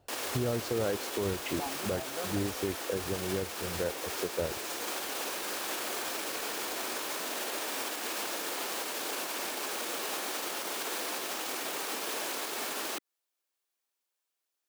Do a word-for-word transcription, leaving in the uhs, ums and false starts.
He also writes poetry, but views it as an earthinger exercise.